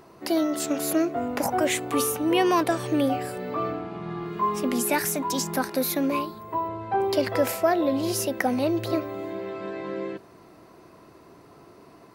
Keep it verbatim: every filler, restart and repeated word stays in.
T'es une chanson pour que je puisse mieux m'endormir. C'est bizarre cette histoire de sommeil. Quelquefois, le lit, c'est quand même bien.